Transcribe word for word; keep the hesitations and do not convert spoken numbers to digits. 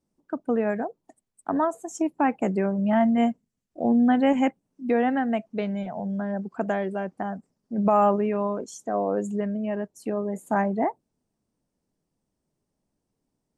kapılıyorum. Ama aslında şeyi fark ediyorum. Yani onları hep görememek beni onlara bu kadar zaten bağlıyor, işte o özlemi yaratıyor vesaire.